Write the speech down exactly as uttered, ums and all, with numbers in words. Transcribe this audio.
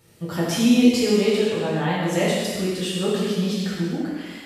demokratietheoretisch oder nein, gesellschaftspolitisch wirklich nicht klug,